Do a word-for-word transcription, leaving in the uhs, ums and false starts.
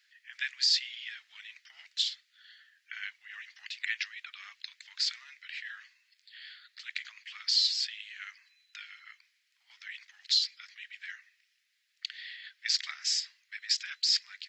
And then we see uh, one import. Uh, we are importing android.app.voxelen, but here, clicking on plus, see uh, the other imports that may be there. This class, baby steps, like